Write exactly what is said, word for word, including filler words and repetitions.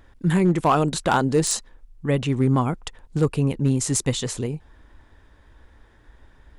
"Hanged if I understand this," Reggie remarked, looking at me suspiciously.